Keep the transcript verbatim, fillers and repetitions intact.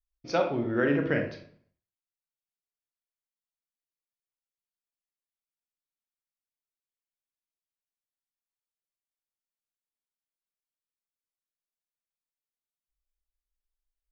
It's up, we'll be ready to print.